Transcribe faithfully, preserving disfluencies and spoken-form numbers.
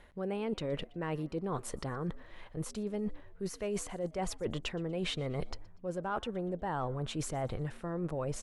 When they entered, Maggie did not sit down, and Stephen, whose face had a desperate determination in it, was about to ring the bell when she said in a firm voice,